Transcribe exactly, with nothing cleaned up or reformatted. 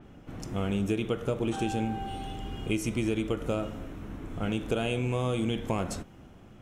आणि Jaripatka police station, ए C P Jaripatka आणि crime unit पाच